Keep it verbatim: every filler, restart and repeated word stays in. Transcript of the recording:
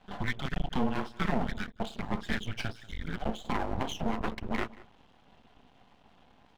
Ritornato a un asteroide, osservazioni successive mostrano una sua natura